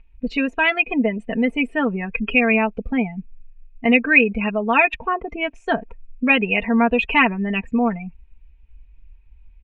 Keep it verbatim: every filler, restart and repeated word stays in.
but she was finally convinced that Missy Sylvia could carry out the plan, and agreed to have a large quantity of soot ready at her mother's cabin the next morning.